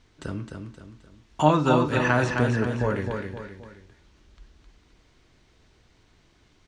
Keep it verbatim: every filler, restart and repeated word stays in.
them, them, them, them. Although, Although it has, it has been reported, been reported